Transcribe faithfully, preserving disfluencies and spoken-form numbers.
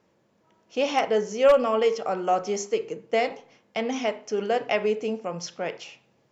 He had a zero knowledge on logistics then and had to learn everything from scratch